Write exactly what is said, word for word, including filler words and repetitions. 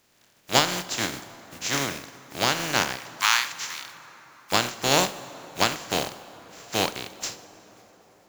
one two, June, one nine, five three, one four, one four, four eight.